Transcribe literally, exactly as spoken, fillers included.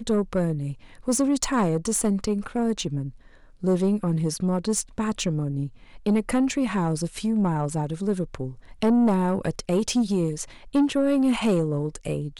O'Burney was a retired dissenting clergyman, living on his modest patrimony in a country house a few miles out of Liverpool, and now, at eighty years, enjoying a hale old age.